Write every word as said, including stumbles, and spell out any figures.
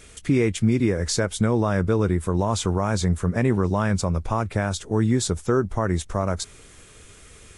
P H Media accepts no liability for loss arising from any reliance on the podcast or use of third parties' products.